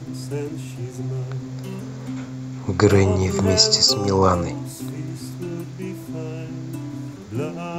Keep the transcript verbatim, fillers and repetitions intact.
Грэнни вместе с Миланой.